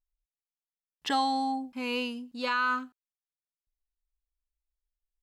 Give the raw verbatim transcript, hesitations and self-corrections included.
周黑鸭，